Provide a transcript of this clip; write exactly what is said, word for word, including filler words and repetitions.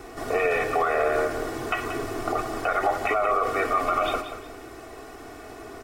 eh, pues, pues tenemos claro los días donde nos